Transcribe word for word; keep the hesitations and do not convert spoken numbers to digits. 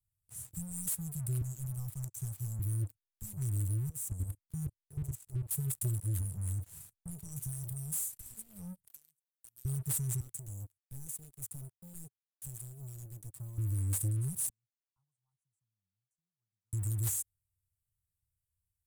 And last week ago, I ended off on a cliffhanger, but whatever, we'll see. But I'm just, I'm just kind of over it now. We're going to digress, you know, the episode's out today. Last week was kind of meh, because they, you know, they did the coronavirus thing. Next, I was watching some on YouTube where the guy just